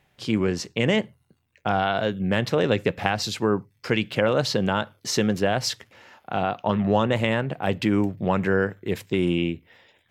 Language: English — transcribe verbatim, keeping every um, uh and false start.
he was in it uh, mentally. Like the passes were pretty careless and not Simmons-esque. Uh, on one hand, I do wonder if the